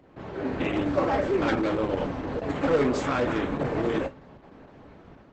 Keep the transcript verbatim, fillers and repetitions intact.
in Bangalore, coinciding with